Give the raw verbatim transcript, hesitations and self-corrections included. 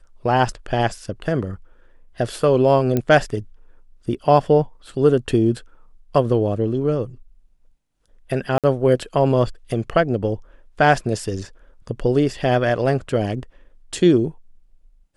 last past September have so long infested the awful solitudes of the Waterloo Road, and out of which almost impregnable fastnesses the police have at length dragged two